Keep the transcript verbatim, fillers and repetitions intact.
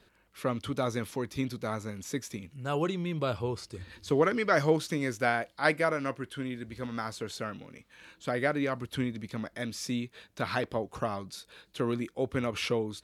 from two thousand fourteen, two thousand sixteen. Now, what do you mean by hosting? So what I mean by hosting is that I got an opportunity to become a master of ceremony. So I got the opportunity to become an M C, to hype out crowds, to really open up shows,